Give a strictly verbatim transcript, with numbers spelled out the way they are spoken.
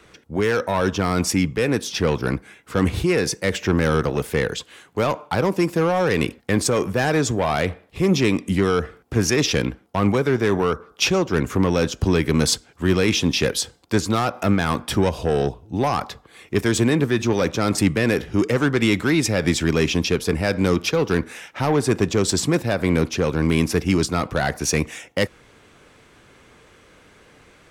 Where are John C. Bennett's children from his extramarital affairs? Well, I don't think there are any. And so that is why hinging your position on whether there were children from alleged polygamous relationships does not amount to a whole lot. If there's an individual like John C. Bennett who everybody agrees had these relationships and had no children, how is it that Joseph Smith having no children means that he was not practicing ex-